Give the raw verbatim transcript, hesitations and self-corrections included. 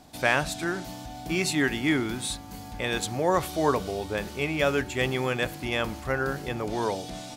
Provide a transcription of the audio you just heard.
faster, easier to use, and is more affordable than any other genuine F D M printer in the world.